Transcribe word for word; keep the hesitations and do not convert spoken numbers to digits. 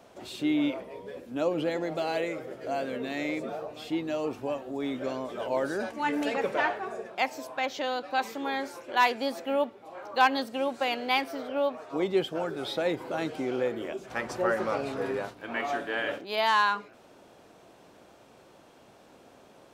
She knows everybody by their name. She knows what we're going to order. One mega taco. Extra special customers like this group, Gardner's group and Nancy's group. We just wanted to say thank you, Lydia. Thanks very much, Lydia. It makes your day. Yeah.